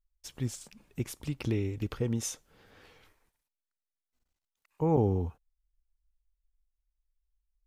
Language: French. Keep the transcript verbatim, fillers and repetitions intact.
Expli- Explique les, les prémices. Oh,